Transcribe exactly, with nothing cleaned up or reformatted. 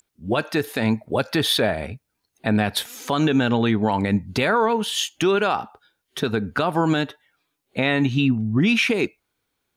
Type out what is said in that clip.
what to think, what to say, and that's fundamentally wrong. And Darrow stood up to the government, and he reshaped